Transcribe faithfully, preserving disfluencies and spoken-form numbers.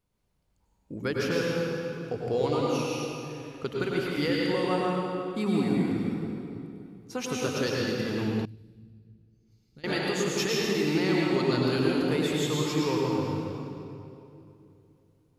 Uvečer, po ponoć, kod prvih vjetlova i ujutro. Zašto ta četiri trenutka? Naime, to su četiri neugodna trenutka Isusovog života.